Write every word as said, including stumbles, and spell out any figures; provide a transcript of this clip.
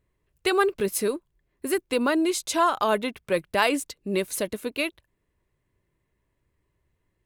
تمن پرٛژھِو زِ تمن نِش چھا آڈٹ پریکٹایزڈ نِف سرٹِفکیٹ۔